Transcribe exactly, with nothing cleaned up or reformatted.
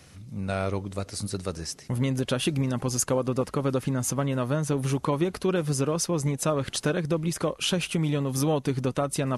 na rok dwa tysiące dwudziesty. W międzyczasie gmina pozyskała dodatkowe dofinansowanie na węzeł w Żukowie, które wzrosło z niecałych czterech do blisko sześciu milionów złotych. Dotacja na